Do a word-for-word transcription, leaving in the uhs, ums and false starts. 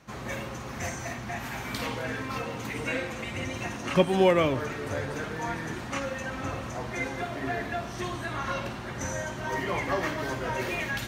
Couple more though.